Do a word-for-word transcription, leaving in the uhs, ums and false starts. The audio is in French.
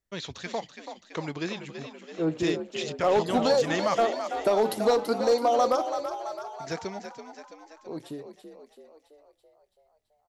Non, ils sont très forts, très forts, très comme le Brésil. Du Brésil. Ok. Et, je dis pas Perpignan, je dis Neymar. T'as retrouvé un peu de Neymar là-bas? Exactement. Exactement. Ok.